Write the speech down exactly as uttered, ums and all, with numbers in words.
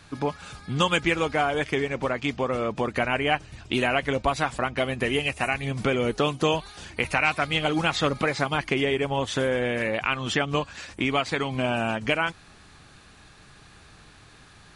No me pierdo cada vez que viene por aquí, por, por Canarias, y la verdad que lo pasa francamente bien. Estará ni un pelo de tonto, estará también alguna sorpresa más que ya iremos eh, anunciando, y va a ser un uh, gran